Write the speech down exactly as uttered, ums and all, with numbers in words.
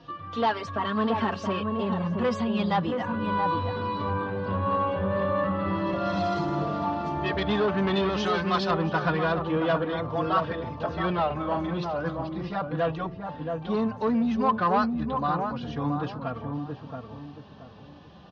Claves para manejarse en la empresa y en la vida. Bienvenidos, bienvenidos una vez más a Ventaja Legal, que hoy abre con la felicitación a la nueva ministra de Justicia, Pilar Llop, quien hoy mismo acaba de tomar posesión de su cargo.